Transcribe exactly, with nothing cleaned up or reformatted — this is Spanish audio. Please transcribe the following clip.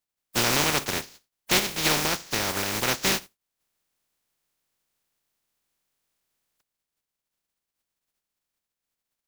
La número tres. ¿Qué idioma se habla en Brasil?